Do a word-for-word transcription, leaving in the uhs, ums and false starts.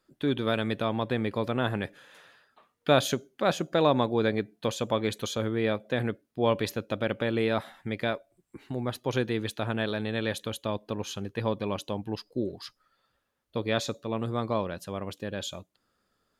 tyytyväinen, mitä on Matin Mikolta nähnyt. Päässyt, päässyt pelaamaan kuitenkin tuossa pakistossa hyvin ja tehnyt puoli pistettä per peli, ja mikä mun mielestä positiivista hänelle, niin neljätoista ottelussa niin tehotilasto on plus kuusi. Toki S on pelannut hyvän kauden, että se varmasti edessä ottaa.